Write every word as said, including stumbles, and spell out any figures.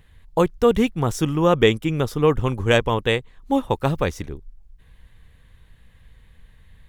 অত্যধিক মাচুল লোৱা বেংকিং মাচুলৰ ধন ঘূৰাই পাওঁতে মই সকাহ পাইছিলোঁ।